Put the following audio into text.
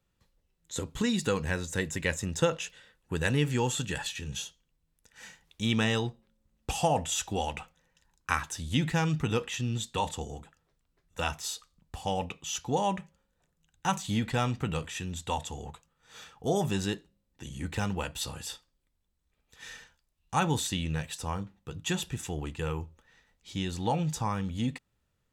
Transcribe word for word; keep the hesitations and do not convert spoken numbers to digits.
So please don't hesitate to get in touch with any of your suggestions. Email podsquad at ucanproductions dot org. That's podsquad at ucanproductions dot org. Or visit the UCAN website. I will see you next time, but just before we go, here's long-time UCAN